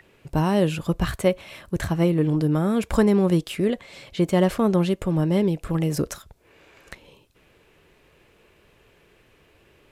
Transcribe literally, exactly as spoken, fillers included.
pas, je repartais au travail le lendemain, je prenais mon véhicule, j'étais à la fois un danger pour moi-même et pour les autres.